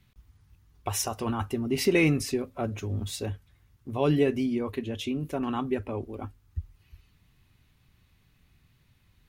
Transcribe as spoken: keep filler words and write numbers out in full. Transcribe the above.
Passato un attimo di silenzio, aggiunse: «Voglia Dio che Giacinta non abbia paura».